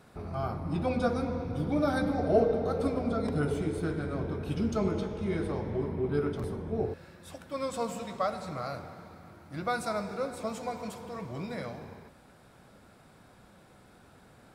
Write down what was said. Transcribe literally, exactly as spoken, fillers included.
아, 이 동작은 누구나 해도 어, 똑같은 동작이 될 수 있어야 되는 어떤 기준점을 찾기 위해서 모, 모델을 쳤었고, 속도는 선수들이 빠르지만 일반 사람들은 선수만큼 속도를 못 내요.